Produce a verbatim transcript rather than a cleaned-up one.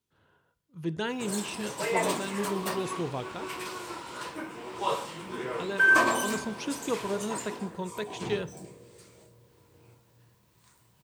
Wydaje mi się, opowiadania mówią dużo o Słowakach, ale one są wszystkie opowiadane w takim kontekście